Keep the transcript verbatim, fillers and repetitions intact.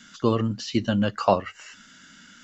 sgwrn sydd yn y corff.